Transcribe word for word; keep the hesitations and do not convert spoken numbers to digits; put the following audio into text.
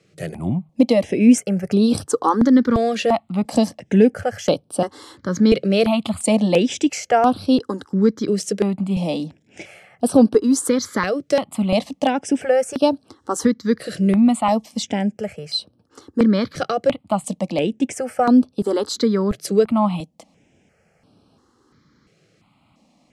denen um? Wir dürfen uns im Vergleich zu anderen Branchen wirklich glücklich schätzen, dass wir mehrheitlich sehr leistungsstarke und gute Auszubildende haben. Es kommt bei uns sehr selten zu Lehrvertragsauflösungen, was heute wirklich nicht mehr selbstverständlich ist. Wir merken aber, dass der Begleitungsaufwand in den letzten Jahren zugenommen hat.